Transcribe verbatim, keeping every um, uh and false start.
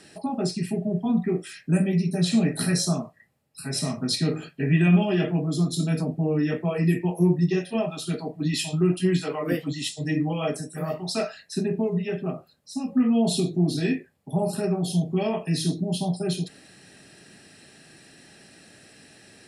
Parce qu'il faut comprendre que la méditation est très simple. Très simple, parce que évidemment, il n'y a pas besoin de se mettre en, il y a pas, il n'est pas obligatoire de se mettre en position de lotus, d'avoir oui. les positions des doigts, et cetera. Pour ça, ce n'est pas obligatoire. Simplement se poser, rentrer dans son corps et se concentrer sur